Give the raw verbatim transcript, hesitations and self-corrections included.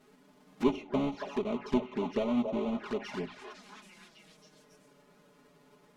Which bus should I take to Jalan Kurang Kecil?